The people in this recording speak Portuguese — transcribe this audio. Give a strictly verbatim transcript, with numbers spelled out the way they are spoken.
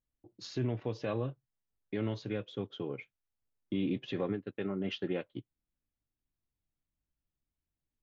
Se não fosse ela, eu não seria a pessoa que sou hoje. E, e possivelmente até não, nem estaria aqui.